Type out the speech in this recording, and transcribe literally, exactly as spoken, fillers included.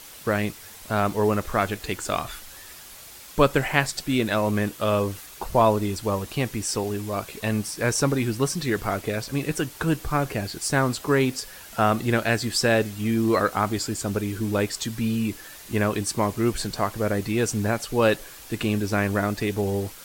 right? Um, or when a project takes off. But there has to be an element of quality as well. It can't be solely luck. And as somebody who's listened to your podcast, I mean, it's a good podcast. It sounds great. Um, you know, as you said, you are obviously somebody who likes to be, you know, in small groups and talk about ideas, and that's what the Game Design Roundtable